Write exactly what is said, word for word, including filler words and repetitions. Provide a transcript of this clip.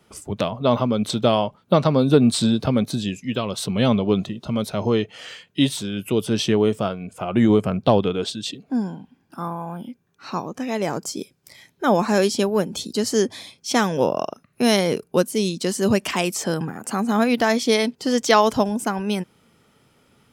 辅导，让他们知道，让他们认知他们自己遇到了什么样的问题，他们才会一直做这些违反法律违反道德的事情。嗯，哦，好，大概了解。那我还有一些问题，就是像我因为我自己就是会开车嘛，常常会遇到一些就是交通上面